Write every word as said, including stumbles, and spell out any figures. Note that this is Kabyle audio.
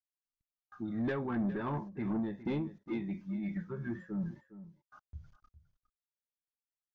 Yella wanda tignatin ideg yegdel usunnig.